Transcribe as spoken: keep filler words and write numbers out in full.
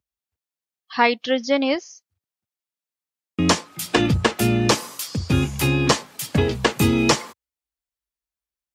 hydrogen is